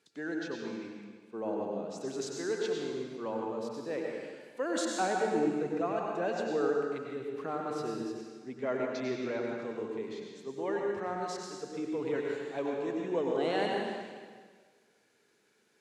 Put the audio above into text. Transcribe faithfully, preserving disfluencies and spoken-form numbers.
spiritual meaning for all of us. There's a spiritual meaning for all of us today. First, I believe that God does work and give promises regarding geographical locations. The Lord promised to the people here, I will give you a land